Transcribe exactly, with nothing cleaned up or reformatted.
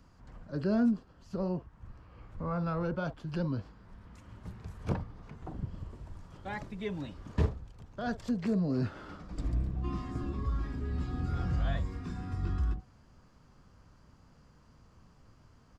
again, so we're on our way back to Gimli. Back to Gimli. Back to Gimli.